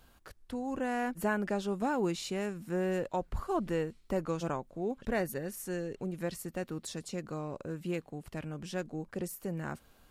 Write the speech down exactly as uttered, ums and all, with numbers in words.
które zaangażowały się w obchody tego roku. Prezes Uniwersytetu Trzeciego Wieku w Tarnobrzegu, Krystyna